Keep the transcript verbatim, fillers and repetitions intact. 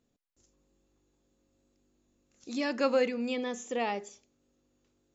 я говорю мне насрать